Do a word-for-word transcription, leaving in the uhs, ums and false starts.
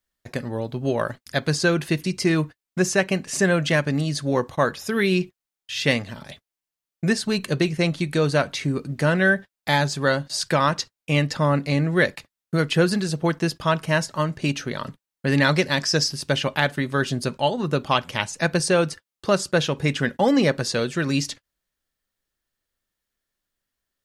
Second World War. Episode fifty-two, The Second Sino-Japanese War Part three, Shanghai. This week, a big thank you goes out to Gunnar, Azra, Scott, Anton, and Rick, who have chosen to support this podcast on Patreon, where they now get access to special ad-free versions of all of the podcast episodes, plus special patron-only episodes released